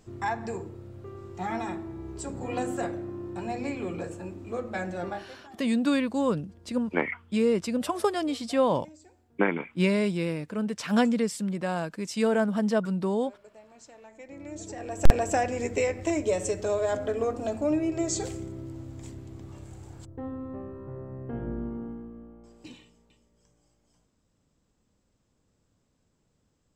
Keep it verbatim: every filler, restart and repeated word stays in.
આદુ, ધાણા, ચોખ્ખું લસણ અને લીલું લસણ લોટ બાંધવા માટે. 근데 윤도일 군 지금 네. 예, 지금 청소년이시죠? 네, 네. 예, 예. 그런데 장한일 했습니다. 그 지혈한 환자분도 મસાલા કરી લેશું. મસાલા સારી રીતે એડ થઈ ગયા છે તો હવે આપણે લોટને કૂણવી લેશું.